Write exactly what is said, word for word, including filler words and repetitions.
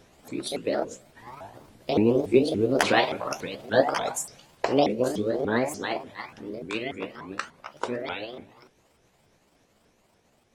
Future builds. And in the future, we will try to incorporate blood cards to make it into a nice light in the reader purifying.